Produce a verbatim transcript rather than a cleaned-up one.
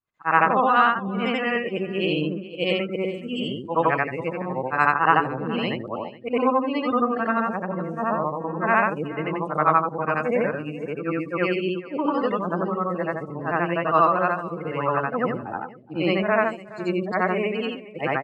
Arroja sí, obviamente se convoca al domingo. El domingo nunca más ha comenzado a convocar y tenemos trabajo por hacer. Dice que uno de los alumnos de la secundaria y todas las de evaluación. Y mientras, si buscaré